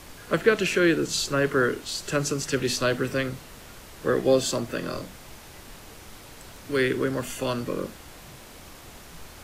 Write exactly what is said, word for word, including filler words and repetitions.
I forgot to show you the sniper, ten sensitivity sniper thing, where it was something uh, way, way more fun, but... Uh,